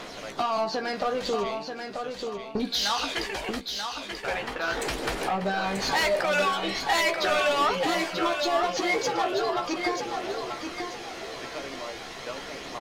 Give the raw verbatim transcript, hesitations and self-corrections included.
Oh, sei entrato tu, sei entrato tu. No, no, sono entrato. Vabbè, eccolo, eccolo, eccolo. Ma c'è la silenza, ma che cazzo?